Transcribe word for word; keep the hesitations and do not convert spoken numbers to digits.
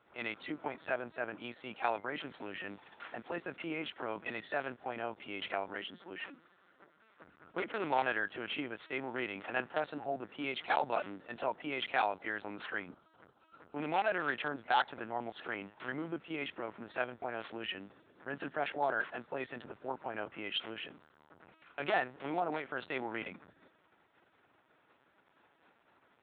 in a two point seven seven E C calibration solution and place the pH probe in a seven point zero pH calibration solution. Wait for the monitor to achieve a stable reading and then press and hold the pH cal button until pH cal appears on the screen. When the monitor returns back to the normal screen, remove the pH probe from the seven point zero solution, rinse in fresh water, and place into the four point zero pH solution. Again, we want to wait for a stable reading.